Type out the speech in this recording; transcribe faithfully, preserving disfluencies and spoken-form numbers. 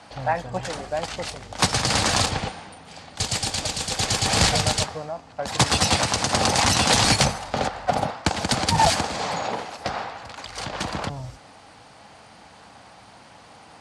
Bank pushing me, bank pushing me. Thrown up, thrown up.